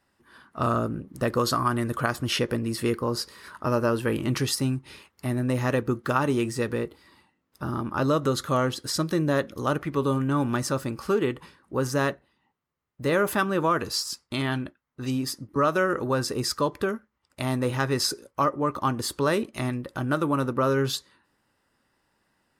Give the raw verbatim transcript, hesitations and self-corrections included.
um, that goes on in the craftsmanship in these vehicles. I thought that was very interesting. And then they had a Bugatti exhibit. Um, I love those cars. Something that a lot of people don't know, myself included, was that they're a family of artists. And the brother was a sculptor, and they have his artwork on display. And another one of the brothers